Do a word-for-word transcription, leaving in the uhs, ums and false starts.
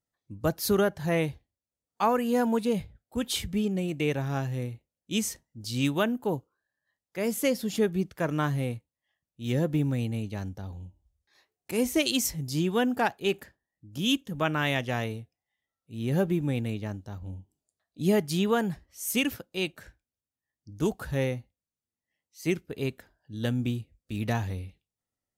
बदसूरत है और यह मुझे कुछ भी नहीं दे रहा है। इस जीवन को कैसे सुशोभित करना है यह भी मैं नहीं जानता हूँ। कैसे इस जीवन का एक गीत बनाया जाए यह भी मैं नहीं जानता हूँ। यह जीवन सिर्फ एक दुख है, सिर्फ एक लंबी पीड़ा है।